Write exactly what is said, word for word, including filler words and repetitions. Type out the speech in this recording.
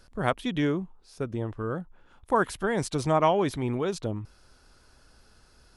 "Perhaps you do," said the Emperor, "for experience does not always mean wisdom."